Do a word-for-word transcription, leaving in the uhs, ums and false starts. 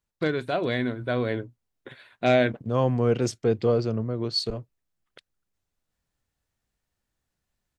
pero está bueno, está bueno. A ver, No, muy respetuoso, no me gustó.